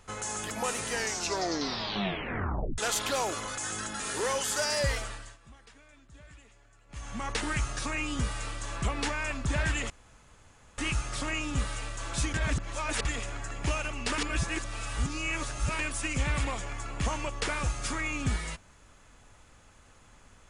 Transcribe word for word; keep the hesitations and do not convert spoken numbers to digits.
Get money gang. Let's go. Rose. My brick clean. I'm riding dirty. Dick clean. She got busted. But I'm mercy. Yeah, M C Hammer. I'm about cream.